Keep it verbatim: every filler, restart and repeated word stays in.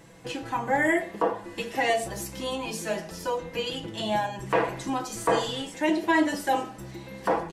Cucumber, because the skin is uh, so big and too much seeds. Trying to find some